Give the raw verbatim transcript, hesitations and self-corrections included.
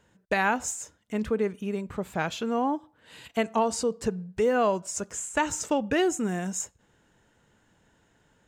best intuitive eating professional and also to build successful business,